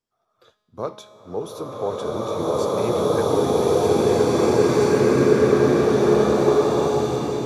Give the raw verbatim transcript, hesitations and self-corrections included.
But most important, he was able every day to learn.